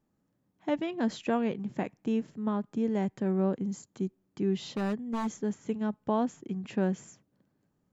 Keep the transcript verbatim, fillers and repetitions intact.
having a strong and effective multilateral institution is the Singapore's interest